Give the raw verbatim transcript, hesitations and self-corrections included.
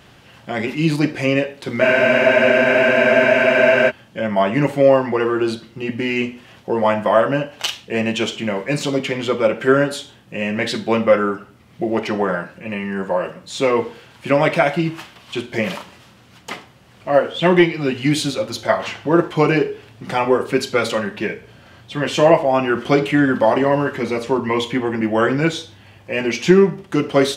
And I can easily paint it to match in my uniform, whatever it is need be, or my environment. And it just, you know, instantly changes up that appearance and makes it blend better with what you're wearing and in your environment. So if you don't like khaki, just paint it. All right, so now we're getting into the uses of this pouch, where to put it and kind of where it fits best on your kit. So we're gonna start off on your plate carrier, your body armor, because that's where most people are gonna be wearing this. And there's two good places